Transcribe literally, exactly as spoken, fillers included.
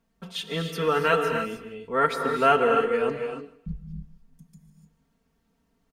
Into anatomy. Where's the bladder again?